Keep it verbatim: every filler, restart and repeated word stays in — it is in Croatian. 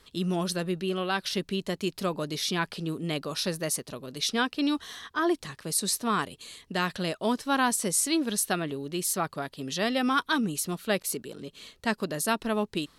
I možda bi bilo lakše pitati trogodišnjakinju nego šezdesetrogodišnjakinju, ali takve su stvari. Dakle, otvara se svim vrstama ljudi, svakojakim željama, a mi smo fleksibilni. Tako da zapravo pitamo